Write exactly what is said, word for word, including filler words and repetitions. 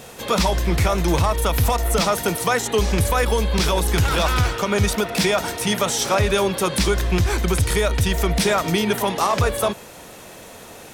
behaupten kann, du harzer Fotze hast in zwei Stunden zwei Runden rausgebracht. Komm mir nicht mit kreativer Schrei der Unterdrückten. Du bist kreativ im Termine vom Arbeitsamt.